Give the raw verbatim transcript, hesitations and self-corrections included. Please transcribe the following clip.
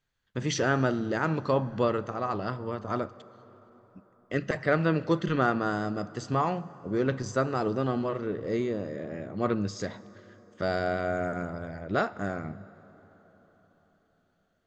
مفيش امل يا عم، كبر، تعالى على قهوه، تعالى. انت الكلام ده من كتر ما ما, ما بتسمعه، وبيقول لك استنى على الودان امر ايه، امر من السحر. فلا.